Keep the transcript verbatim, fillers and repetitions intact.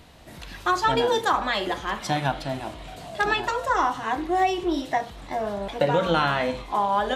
เอาช่องนี้คือเจาะใหม่เหรอคะใช่ครับใช่ครับทำไมต้องเจาะคะเพื่อให้มีแต่เออเป็นลวดลายอ๋อ